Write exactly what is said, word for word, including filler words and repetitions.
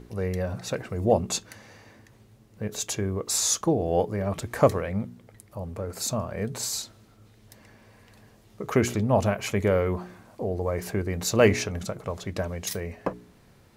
the uh, section we want. It's to score the outer covering on both sides, but crucially not actually go all the way through the insulation, because that could obviously damage the